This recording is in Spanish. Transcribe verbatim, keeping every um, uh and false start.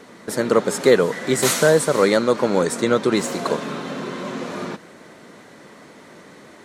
El centro pesquero y se está desarrollando como destino turístico.